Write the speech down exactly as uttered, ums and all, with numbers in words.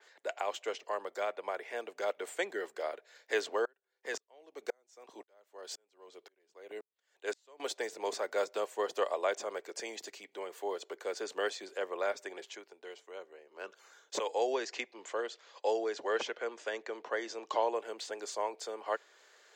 the outstretched arm of God, the mighty hand of God, the finger of God, his word, his only begotten son who died for our sins and rose up three days later. There's so much things the Most High God's done for us throughout our lifetime and continues to keep doing for us because his mercy is everlasting and his truth endures forever. Amen. So always keep him first. Always worship him, thank him, praise him, call on him, sing a song to him. Heart